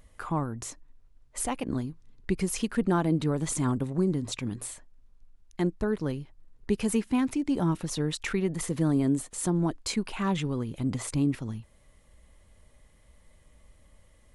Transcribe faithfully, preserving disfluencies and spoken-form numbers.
cards. Secondly, because he could not endure the sound of wind instruments. And thirdly, because he fancied the officers treated the civilians somewhat too casually and disdainfully.